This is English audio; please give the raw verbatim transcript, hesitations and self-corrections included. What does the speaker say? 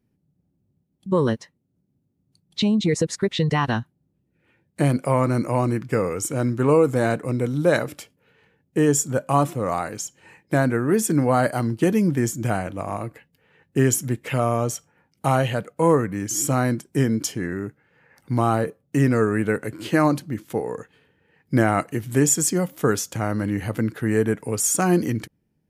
Bullet. Change your subscription data. And on and on it goes. And below that, on the left, is the authorize. Now, the reason why I'm getting this dialog is because I had already signed into my InnoReader account before. Now, if this is your first time and you haven't created or signed into